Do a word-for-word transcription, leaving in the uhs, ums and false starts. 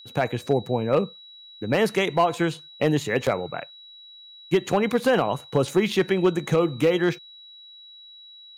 It's package four point oh, the Manscaped Boxers, and the Shed Travel Bag. Get twenty percent off plus free shipping with the code GATORS